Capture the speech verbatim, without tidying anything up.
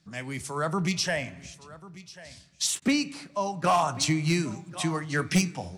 May we forever be changed. Speak, O God, to you, to your people.